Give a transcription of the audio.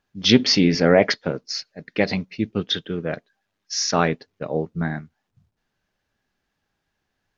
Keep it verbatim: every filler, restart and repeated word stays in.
"Gypsies are experts at getting people to do that," sighed the old man.